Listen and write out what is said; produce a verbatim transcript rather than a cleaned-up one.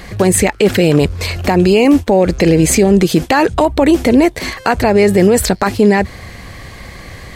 frecuencia F M, también por televisión digital o por internet a través de nuestra página